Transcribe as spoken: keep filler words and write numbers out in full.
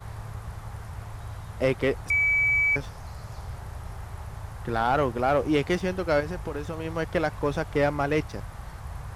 Es que... Claro, claro. Y es que siento que a veces por eso mismo es que las cosas quedan mal hechas.